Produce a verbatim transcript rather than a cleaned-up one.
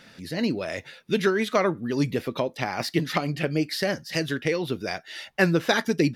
Anyway, the jury's got a really difficult task in trying to make sense, heads or tails of that. And the fact that they